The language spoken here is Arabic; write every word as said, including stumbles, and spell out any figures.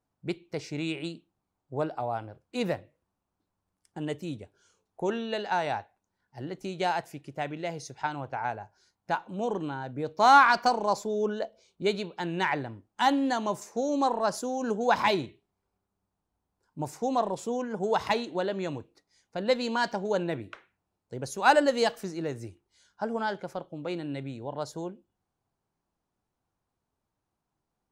بالتشريع والأوامر. إذن النتيجة كل الآيات التي جاءت في كتاب الله سبحانه وتعالى تأمرنا بطاعة الرسول، يجب أن نعلم أن مفهوم الرسول هو حي، مفهوم الرسول هو حي ولم يمت، فالذي مات هو النبي. طيب السؤال الذي يقفز إلى الذهن، هل هنالك فرق بين النبي والرسول؟